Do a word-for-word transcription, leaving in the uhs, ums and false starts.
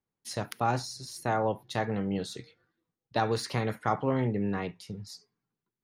It's a fast style of techno music that was kind of popular in the nineties.